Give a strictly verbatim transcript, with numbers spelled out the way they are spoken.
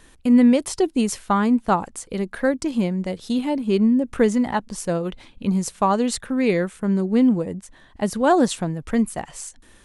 In the midst of these fine thoughts, it occurred to him that he had hidden the prison episode in his father's career from the Winwoods as well as from the princess.